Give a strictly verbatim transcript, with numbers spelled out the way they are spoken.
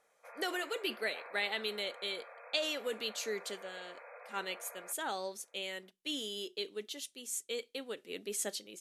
No, but it would be great, right? I mean, it, it A, it would be true to the comics themselves, and B, it would just be, it, it would be, it would be such an easy